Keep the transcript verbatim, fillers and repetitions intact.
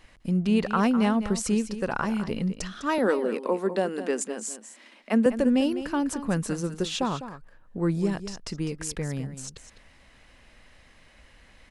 Indeed, I now perceived that I had entirely overdone the business, and that the main consequences of the shock were yet to be experienced.